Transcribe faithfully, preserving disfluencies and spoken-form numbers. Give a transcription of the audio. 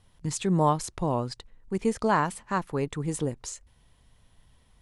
Mister Moss paused, with his glass halfway to his lips.